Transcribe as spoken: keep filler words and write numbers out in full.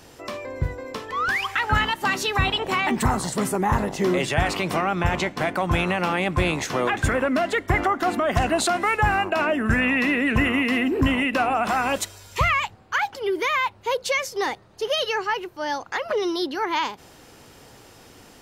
I want a flashy writing pen. And trousers with some attitude. Is asking for a magic pickle meaning I am being shrewd? I trade a magic pickle cause my head is sunburned and I really need a hat. Hat? I can do that. Hey, Chestnut, to get your hydrofoil, I'm gonna need your hat.